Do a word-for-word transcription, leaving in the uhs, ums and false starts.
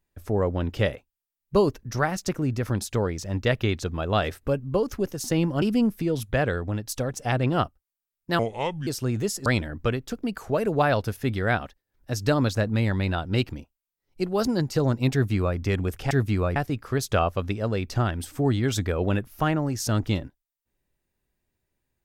four oh one k. Both drastically different stories and decades of my life, but both with the same uneven feels better when it starts adding up. Now, obviously this is a brainer, but it took me quite a while to figure out, as dumb as that may or may not make me. It wasn't until an interview I did with Kathy Kristoff of the L A Times four years ago when it finally sunk in.